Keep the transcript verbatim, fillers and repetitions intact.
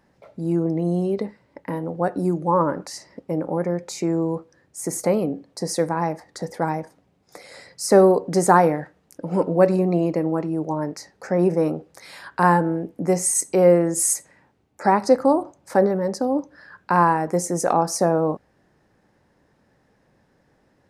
you need and what you want in order to sustain, to survive, to thrive. So desire, what do you need and what do you want? Craving, um, this is practical, fundamental. Uh, this is also